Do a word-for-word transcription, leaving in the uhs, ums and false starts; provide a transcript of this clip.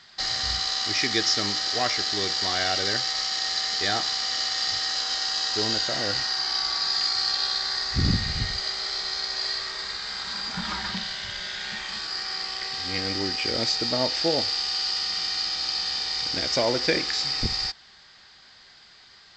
We should get some washer fluid fly out of there. Yeah. Still in the tire. And we're just about full. And that's all it takes.